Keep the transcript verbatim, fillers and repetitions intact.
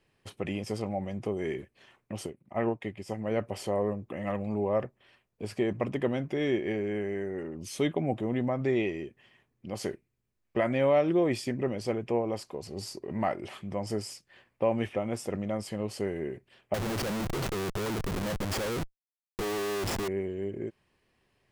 experiencias al momento de, no sé, algo que quizás me haya pasado en, en algún lugar, es que prácticamente eh, soy como que un imán de, no sé, planeo algo y siempre me sale todas las cosas mal. Entonces, todos mis planes terminan haciéndose, haciéndose añicos de todo lo que tenía pensado.